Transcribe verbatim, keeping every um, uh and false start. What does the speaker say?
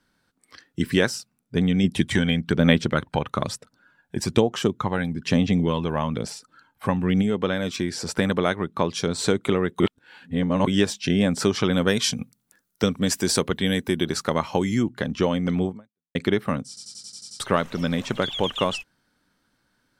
If yes, then you need to tune in to the NatureBacked podcast. It's a talk show covering the changing world around us, from renewable energy, sustainable agriculture, circular economy, E S G, and social innovation. Don't miss this opportunity to discover how you can join the movement and make a difference. Subscribe to the NatureBacked podcast